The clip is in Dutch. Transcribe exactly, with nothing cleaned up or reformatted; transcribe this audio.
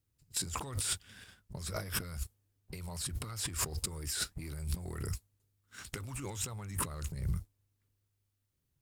sinds kort onze eigen emancipatie voltooid hier in het noorden. Dat moet u ons dan maar niet kwalijk nemen.